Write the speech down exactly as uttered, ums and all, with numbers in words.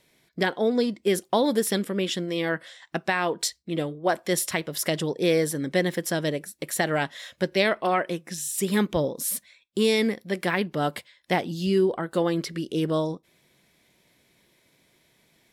Not only is all of this information there about, you know, what this type of schedule is and the benefits of it, et cetera, but there are examples in the guidebook that you are going to be able